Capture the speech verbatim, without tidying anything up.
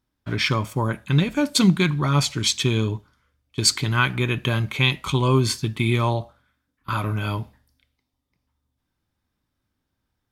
got a show for it. And they've had some good rosters too. Just cannot get it done. Can't close the deal. I don't know.